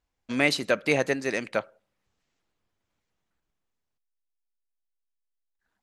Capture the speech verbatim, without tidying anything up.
ماشي، طب دي هتنزل امتى؟